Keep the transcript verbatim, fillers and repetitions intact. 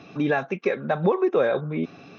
đi làm tiết kiệm năm bốn mươi tuổi ông mới